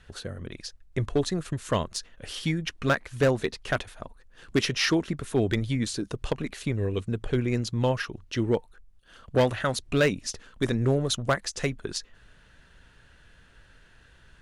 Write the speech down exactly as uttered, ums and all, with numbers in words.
ceremonies, importing from France a huge black velvet catafalque, which had shortly before been used at the public funeral of Napoleon's Marshal Duroc, while the house blazed with enormous wax tapers.